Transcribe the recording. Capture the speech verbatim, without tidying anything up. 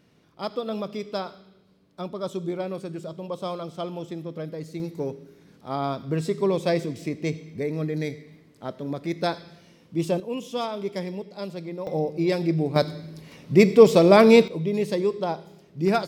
Ato nang makita ang pagkasubirano sa Dios, atong basahon ang Salmo one thirty-five, uh, versikulo six ug siete. Gaingon dinhi atong makita, bisan unsa ang gikahimutan sa Ginoo iyang gibuhat didto sa langit ug dinhi sa yuta, diha